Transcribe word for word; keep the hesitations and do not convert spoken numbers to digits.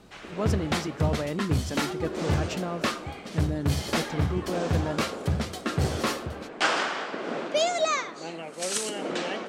It wasn't an easy draw by any means. I mean, to get through Khachanov and then get to Rublev and then...